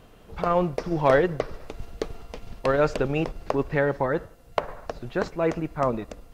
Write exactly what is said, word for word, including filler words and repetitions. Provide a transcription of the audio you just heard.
pound too hard, or else the meat will tear apart. So just lightly pound it.